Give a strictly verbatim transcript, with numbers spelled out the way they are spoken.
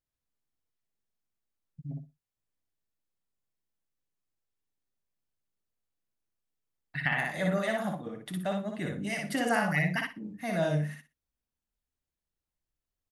À, em đâu, em học ở trung tâm nó kiểu như em chưa ra ngoài em cắt hay là